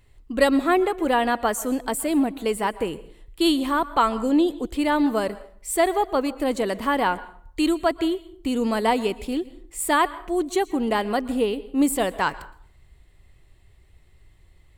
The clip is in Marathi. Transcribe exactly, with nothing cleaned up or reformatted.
ब्रह्मांड पुराणापासून असे म्हटले जाते की ह्या पांगुनी उथिरामवर सर्व पवित्र जलधारा तिरुपती तिरुमला येथील सात पूज्य कुंडांमध्ये मिसळतात.